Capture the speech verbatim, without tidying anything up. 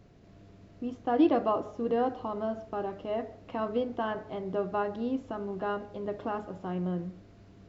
we studied about Sudhir Thomas Vadaketh Kelvin Tan and Devagi Sanmugam in the class assignment